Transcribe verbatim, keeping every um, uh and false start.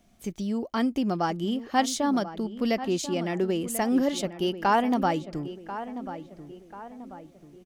ಸ್ಥಿತಿಯು ಅಂತಿಮವಾಗಿ ಹರ್ಷ ಮತ್ತು ಪುಲಕೇಶಿಯ ನಡುವೆ ಸಂಘರ್ಷಕ್ಕೆ ಕಾರಣವಾಯಿತು.